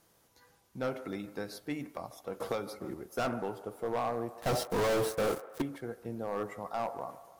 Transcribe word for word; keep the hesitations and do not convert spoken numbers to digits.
Notably, the Speedbuster closely resembles the Ferrari Testarossa featured in the original Outrun.